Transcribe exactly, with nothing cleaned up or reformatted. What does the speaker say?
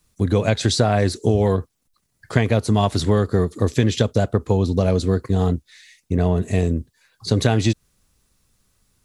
would go exercise or crank out some office work or, or finished up that proposal that I was working on, you know, and, and sometimes you